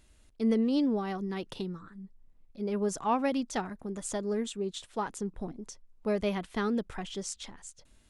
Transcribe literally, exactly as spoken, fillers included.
In the meanwhile, night came on, and it was already dark when the settlers reached Flotsam Point, where they had found the precious chest.